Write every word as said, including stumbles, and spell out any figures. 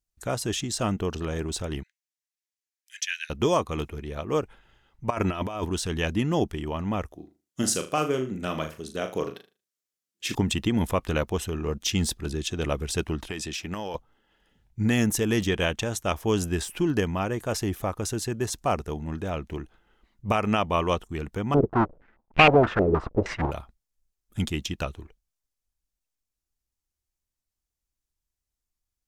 casă și s-a întors la Ierusalim. În cea de-a doua călătorie a lor, Barnaba a vrut să-l ia din nou pe Ioan Marcu, însă Pavel n-a mai fost de acord. Și cum citim în Faptele Apostolilor cincisprezece, de la versetul treizeci și nouă, neînțelegerea aceasta a fost destul de mare ca să-i facă să se despartă unul de altul. Barnaba a luat cu el pe Marcu, Pavel și-a ales pe Sila. Închei citatul.